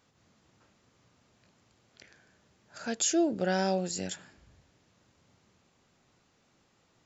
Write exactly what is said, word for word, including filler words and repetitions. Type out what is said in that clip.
хочу браузер